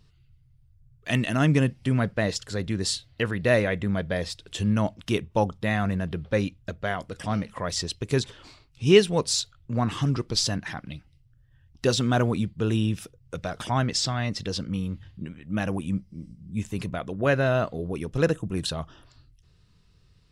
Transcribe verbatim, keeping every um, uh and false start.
And and I'm going to do my best, because I do this every day, I do my best to not get bogged down in a debate about the climate crisis, because here's what's one hundred percent happening. It doesn't matter what you believe about climate science. It doesn't mean matter what you you think about the weather or what your political beliefs are.